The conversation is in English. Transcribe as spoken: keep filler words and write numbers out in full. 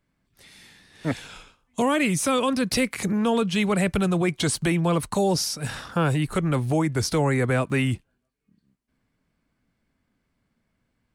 Alrighty, so on to technology. What happened in the week just been? Well, of course, uh, you couldn't avoid the story about the